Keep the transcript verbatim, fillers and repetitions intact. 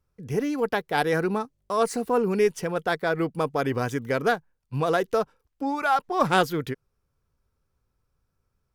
धेरैवटा कार्यहरूमा असफल हुने क्षमताका रूपमा परिभाषित गर्दा मलाई त पुरा पो हाँस उठ्यो।